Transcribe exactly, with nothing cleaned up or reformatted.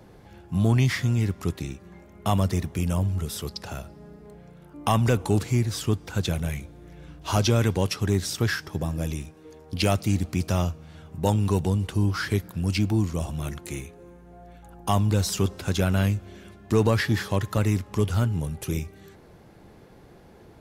মণি সিংয়ের প্রতি আমাদের বিনম্র শ্রদ্ধা। আমরা গভীর শ্রদ্ধা জানাই হাজার বছরের শ্রেষ্ঠ বাঙালি জাতির পিতা বঙ্গবন্ধু শেখ মুজিবুর রহমানকে। আমরা শ্রদ্ধা জানাই প্রবাসী সরকারের প্রধানমন্ত্রী